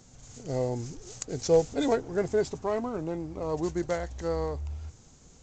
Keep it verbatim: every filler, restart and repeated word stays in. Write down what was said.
Um, and so anyway, we're going to finish the primer, and then uh, we'll be back uh,